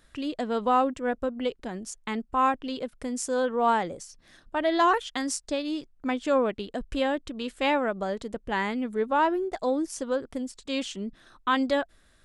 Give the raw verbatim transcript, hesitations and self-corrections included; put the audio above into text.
partly of avowed Republicans and partly of concerned Royalists, but a large and steady majority appeared to be favourable to the plan of reviving the old civil constitution under